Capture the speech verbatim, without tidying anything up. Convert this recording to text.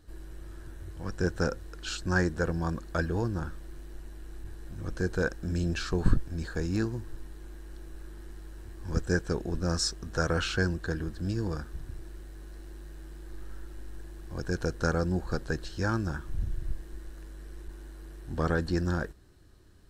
Вот это Шнайдерман Алена. Вот это Меньшов Михаил. Вот это у нас Дорошенко Людмила. Вот это Тарануха Татьяна. Бородина